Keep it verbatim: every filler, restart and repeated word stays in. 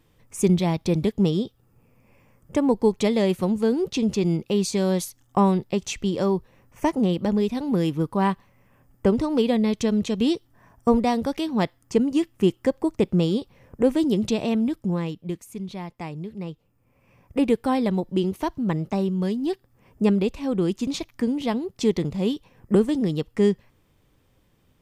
sinh ra trên đất Mỹ. Trong một cuộc trả lời phỏng vấn chương trình Axios on H B O phát ngày ba mươi tháng mười vừa qua, Tổng thống Mỹ Donald Trump cho biết ông đang có kế hoạch chấm dứt việc cấp quốc tịch Mỹ đối với những trẻ em nước ngoài được sinh ra tại nước này. Đây được coi là một biện pháp mạnh tay mới nhất nhằm để theo đuổi chính sách cứng rắn chưa từng thấy đối với người nhập cư.